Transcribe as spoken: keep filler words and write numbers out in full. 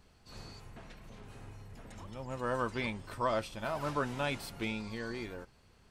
I don't remember ever being crushed, and I don't remember knights being here either.